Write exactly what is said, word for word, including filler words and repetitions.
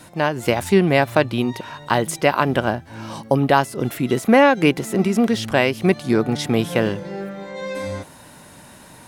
sehr viel mehr verdient als der andere. Um das und vieles mehr geht es in diesem Gespräch mit Jürgen Schmechel.